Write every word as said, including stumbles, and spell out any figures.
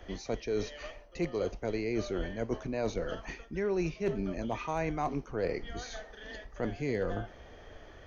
such as Tiglath-Pileser, Nebuchadnezzar, nearly hidden in the high mountain crags. From here,